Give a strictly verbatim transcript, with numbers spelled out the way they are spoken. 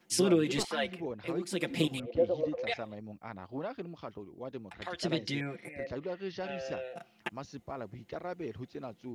It's literally just like it looks like a painting. Parts of it do.